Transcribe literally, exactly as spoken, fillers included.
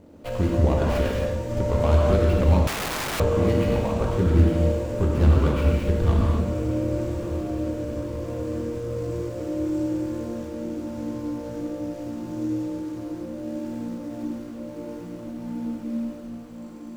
We wanted to provide British democracy a creational opportunity for generations to come.